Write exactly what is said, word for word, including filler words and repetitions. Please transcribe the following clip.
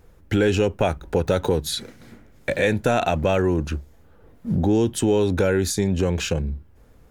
pleasure park Port Harcourt, enter Aba Road, go towards Garrison Junction,